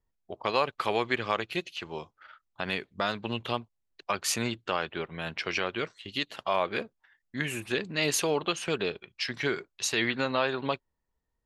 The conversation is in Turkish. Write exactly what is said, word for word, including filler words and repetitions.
O kadar kaba bir hareket ki bu. Hani ben bunu tam aksini iddia ediyorum. Yani çocuğa diyorum ki git abi yüz yüze neyse orada söyle. Çünkü sevgiliden ayrılmak